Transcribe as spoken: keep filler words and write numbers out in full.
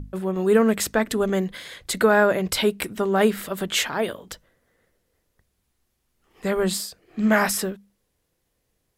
of women. We don't expect women to go out and take the life of a child. There was massive